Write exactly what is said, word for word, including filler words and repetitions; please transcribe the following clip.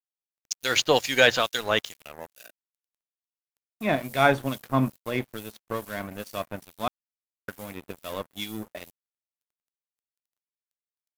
there are still a few guys out there like him. I love that. Yeah, and guys want to come play for this program and this offensive line. They're going to develop you and